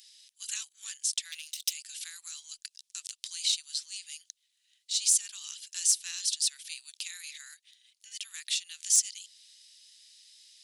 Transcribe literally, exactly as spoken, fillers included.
Without once turning to take a farewell look of the place she was leaving, she set off as fast as her feet would carry her in the direction of the city.